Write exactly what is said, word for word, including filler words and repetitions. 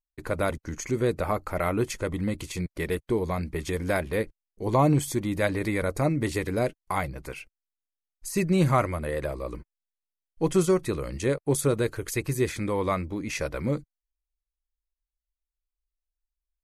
kadar güçlü ve daha kararlı çıkabilmek için gerekli olan becerilerle olağanüstü liderleri yaratan beceriler aynıdır. Sidney Harman'ı ele alalım. otuz dört yıl önce o sırada kırk sekiz yaşında olan bu iş adamı,